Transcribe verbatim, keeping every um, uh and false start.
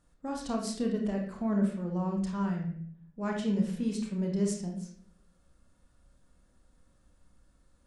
Rostov stood at that corner for a long time, watching the feast from a distance.